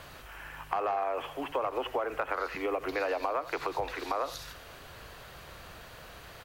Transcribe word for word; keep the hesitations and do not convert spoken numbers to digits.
A las, justo a las dos cuarenta se recibió la primera llamada, que fue confirmada.